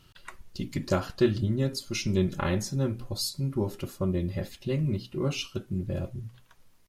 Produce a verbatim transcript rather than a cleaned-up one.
Die gedachte Linie zwischen den einzelnen Posten durfte von den Häftlingen nicht überschritten werden.